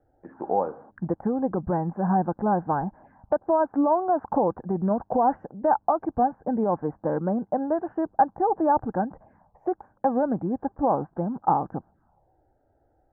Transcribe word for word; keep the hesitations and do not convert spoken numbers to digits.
is to oil. The two legal brands, however, clarify that for as long as court did not quash their occupants in the office, they remain in leadership until the applicant seeks a remedy that throws them out of